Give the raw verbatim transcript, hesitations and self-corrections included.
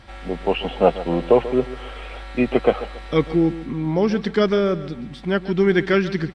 да почне с нас подготовка и така. Ако може така да, с няколко думи да кажете